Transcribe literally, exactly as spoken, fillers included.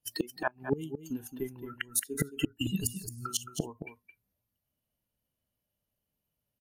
lifting and weightlifting were considered to be a single sport.